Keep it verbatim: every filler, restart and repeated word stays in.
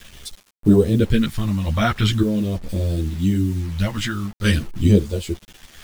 We were independent fundamental Baptist growing up, and you, that was your band. You had, that's your,